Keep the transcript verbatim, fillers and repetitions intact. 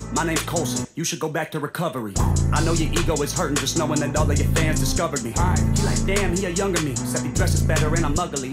My name's Coulson, you should go back to recovery. I know your ego is hurting just knowing that all of your fans discovered me. He like, damn, he a younger me, except he dresses better and I'm ugly.